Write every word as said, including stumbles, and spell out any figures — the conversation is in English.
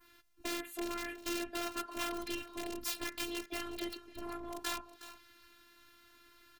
Therefore, the above equality holds for T bounded normal.